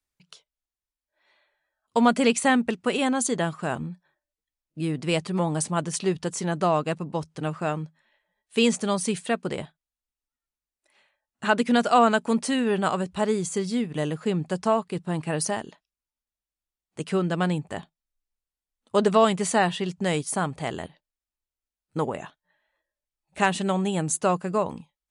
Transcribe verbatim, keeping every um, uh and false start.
Om man till exempel på ena sidan sjön, Gud vet hur många som hade slutat sina dagar på botten av sjön, finns det någon siffra på det? Hade kunnat ana konturerna av ett pariserhjul eller skymta taket på en karusell. Det kunde man inte. Och det var inte särskilt nöjsamt heller. Nåja, kanske någon enstaka gång.